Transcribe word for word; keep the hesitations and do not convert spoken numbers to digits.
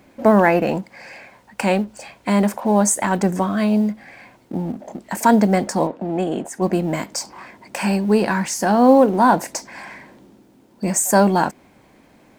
liberating. Okay, and of course our divine fundamental needs will be met. Okay, we are so loved. We are so loved.